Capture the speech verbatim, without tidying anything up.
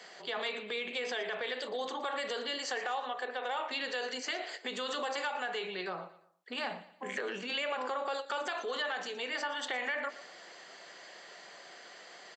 कि हमें एक बैठ के सल्टा, पहले तो गो थ्रू करके जल्दी जल्दी सल्टाओ, मक्खन का कराओ, फिर जल्दी से फिर जो जो बचेगा अपना देख लेगा, ठीक है, डिले मत करो, कल कल तक हो जाना चाहिए मेरे हिसाब से। स्टैंडर्ड